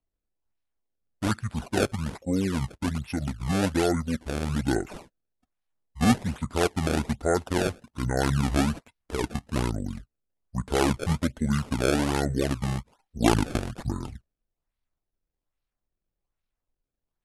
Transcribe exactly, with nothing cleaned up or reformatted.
Thank you for stopping your scroll and spending some of your valuable time with us. This is the Captainizer Podcast, and I'm your host, Patrick Flannelly, retired chief of police and all-around wannabe Renaissance man.